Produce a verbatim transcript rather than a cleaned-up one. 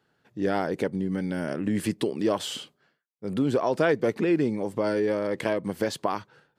Ja, ik heb nu mijn uh, Louis Vuitton jas. Dat doen ze altijd bij kleding of bij uh, ik rij op mijn Vespa.